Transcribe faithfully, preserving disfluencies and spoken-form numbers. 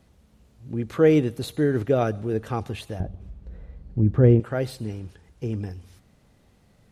We pray that the Spirit of God would accomplish that. We pray in Christ's name, amen.